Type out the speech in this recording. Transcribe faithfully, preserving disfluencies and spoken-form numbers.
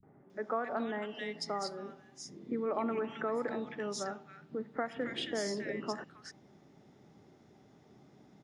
A God unknown to his fathers, he will honor with gold and silver, with precious stones and costly.